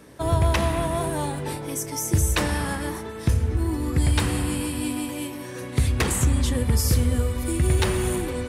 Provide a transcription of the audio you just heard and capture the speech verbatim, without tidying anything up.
Oh, est-ce que c'est ça, mourir? Et si je veux survivre?